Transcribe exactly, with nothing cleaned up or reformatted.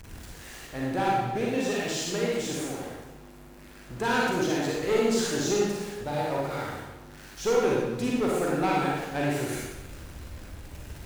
En daar bidden ze en smeken ze voor. Daartoe zijn ze eensgezind bij elkaar. Zo'n diepe verlangen naar die